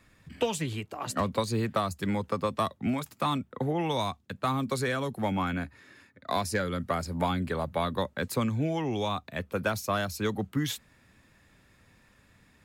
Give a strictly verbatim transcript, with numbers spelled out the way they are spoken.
tosi hitaasti. On tosi hitaasti, mutta tota, muista tämä on hullua, että tämä on tosi elokuvamainen asia ylempäänsä vankilapaako. Että se on hullua, että tässä ajassa joku pystyy